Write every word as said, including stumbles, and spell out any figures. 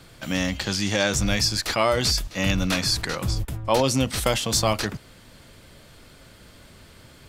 Man, because he has the nicest cars and the nicest girls. If I wasn't a professional soccer